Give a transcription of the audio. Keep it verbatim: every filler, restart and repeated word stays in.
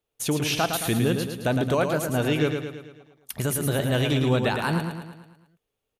stattfindet, dann bedeutet das in der Regel, ist das in der Regel nur der An